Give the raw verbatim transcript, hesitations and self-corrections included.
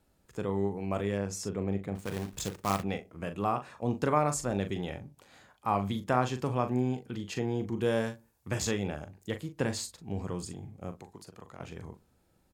kterou Marie s Dominikem Ferrym před pár dny vedla. On trvá na své nevině a vítá, že to hlavní líčení bude veřejné. Jaký trest mu hrozí, pokud se prokáže jeho